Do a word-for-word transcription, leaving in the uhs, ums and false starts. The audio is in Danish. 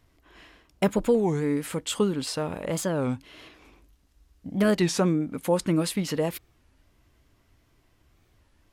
Apropos øh, fortrydelser, altså noget af det, som forskning også viser, det er,